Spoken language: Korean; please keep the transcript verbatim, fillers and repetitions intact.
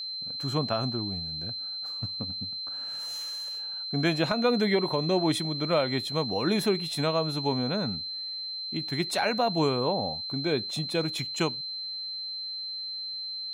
두 손 다 흔들고 있는데. 근데 이제 한강대교를 건너보신 분들은 알겠지만 멀리서 이렇게 지나가면서 보면은 이 되게 짧아 보여요. 근데 진짜로 직접